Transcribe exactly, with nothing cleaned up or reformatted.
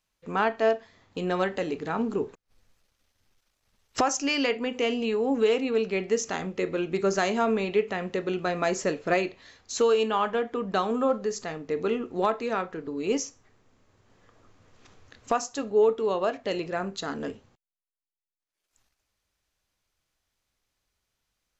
matter in our Telegram group. Firstly, let me tell you where you will get this timetable, because I have made it timetable by myself, right? So in order to download this timetable, what you have to do is first to go to our Telegram channel.